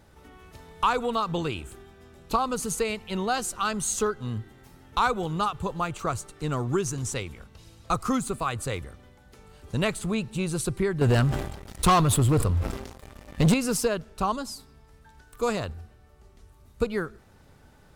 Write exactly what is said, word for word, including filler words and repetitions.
I will not believe. Thomas is saying, unless I'm certain, I will not put my trust in a risen Savior, a crucified Savior. The next week, Jesus appeared to them. Thomas was with them. And Jesus said, Thomas, go ahead. Put your